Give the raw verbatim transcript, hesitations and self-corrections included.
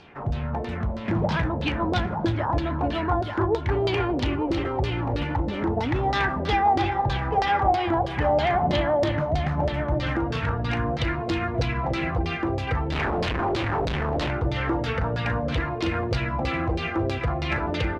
Ya no quiero más, ya no quiero más sufrir. Me engañaste, ¿qué voy a hacer?